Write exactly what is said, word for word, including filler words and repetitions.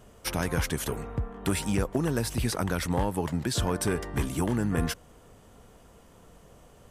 Steiger Stiftung. Durch ihr unerlässliches Engagement wurden bis heute Millionen Menschen